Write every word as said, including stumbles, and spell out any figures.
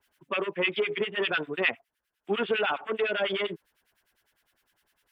곧바로 벨기에 브뤼셀을 방문해 우르슐라 폰데어라이엔